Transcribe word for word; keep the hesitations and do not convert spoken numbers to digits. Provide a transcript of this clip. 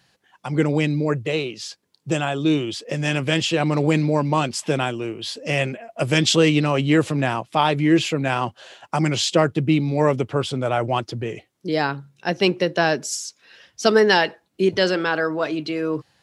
I'm going to win more days than I lose. And then eventually I'm going to win more months than I lose. And eventually, you know, a year from now, five years from now, I'm going to start to be more of the person that I want to be. Yeah. I think that that's something that it doesn't matter what you do